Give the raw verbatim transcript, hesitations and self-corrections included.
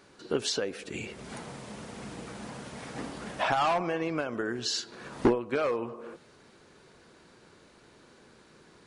of safety. How many members will go